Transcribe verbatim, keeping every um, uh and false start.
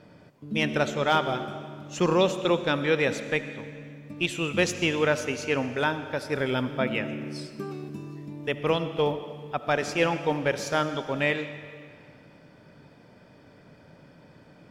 Mientras oraba, su rostro cambió de aspecto y sus vestiduras se hicieron blancas y relampagueantes. De pronto aparecieron conversando con él